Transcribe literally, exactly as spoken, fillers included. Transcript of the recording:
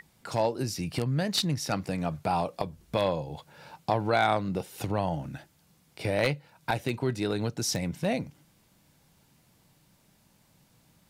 recall Ezekiel mentioning something about a bow around the throne. Okay? I think we're dealing with the same thing.